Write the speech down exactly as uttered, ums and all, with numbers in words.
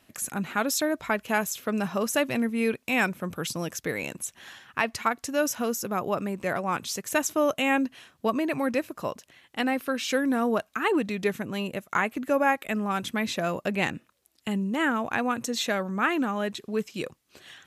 on how to start a podcast from the hosts I've interviewed and from personal experience. I've talked to those hosts about what made their launch successful and what made it more difficult. And I for sure know what I would do differently if I could go back and launch my show again. And now I want to share my knowledge with you.